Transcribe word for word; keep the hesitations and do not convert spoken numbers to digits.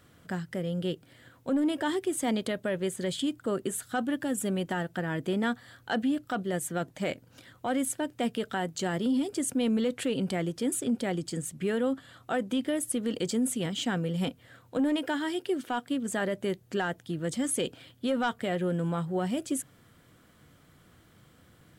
कहा करेंगे। उन्होंने कहा कि सेनेटर परवेज रशीद को इस खबर का जिम्मेदार करार देना अभी कबल अज़ वक्त है और इस वक्त तहकीकात जारी हैं जिसमें मिलिट्री इंटेलिजेंस, इंटेलिजेंस ब्यूरो और दीगर सिविल एजेंसियां शामिल हैं। उन्होंने कहा है कि वफाकी वजारत इत्तलात की वजह से ये वाक़या रोनुमा हुआ है जिस